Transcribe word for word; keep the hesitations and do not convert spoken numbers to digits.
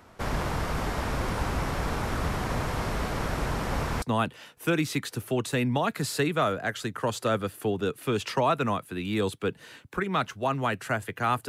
Night, thirty-six to fourteen. Mike Acevo actually crossed over for the first try of the night for the Eels, but pretty much one-way traffic after.